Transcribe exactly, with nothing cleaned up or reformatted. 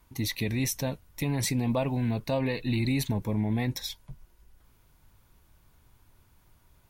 Antiizquierdista, tienen sin embargo un notable lirismo por momentos.